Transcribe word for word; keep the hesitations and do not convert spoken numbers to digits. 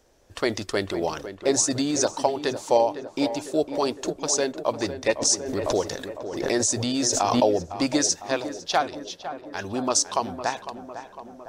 twenty twenty-one, N C Ds accounted for eighty-four point two percent of the deaths reported. The N C Ds are our biggest health challenge, and we must combat them.